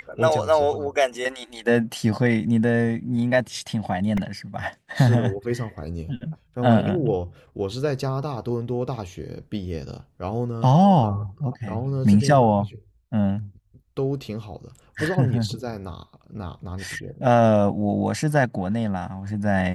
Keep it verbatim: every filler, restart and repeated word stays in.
我那我那我讲实话，我感觉你你的体会，你的你应该是挺怀念的，是吧？是的，我非常怀念，非常怀念，因为嗯嗯。我我是在加拿大多伦多大学毕业的，然后呢，呃，哦然，OK，后呢这名校哦。边的大学嗯。都挺好的，不知道你是在哪哪哪里毕业的？呃，我我是在国内啦，我是在